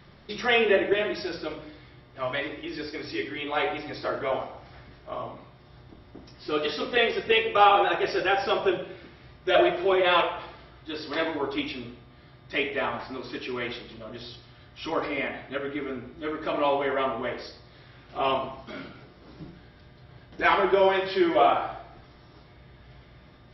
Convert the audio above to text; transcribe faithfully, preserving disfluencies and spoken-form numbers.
He's trained at a gravity system. You know, maybe he's just going to see a green light, he's going to start going. Um, so just some things to think about, and like I said, that's something that we point out just whenever we're teaching takedowns in those situations. You know, just shorthand, never giving, never coming all the way around the waist. Um, now I'm going to go into uh,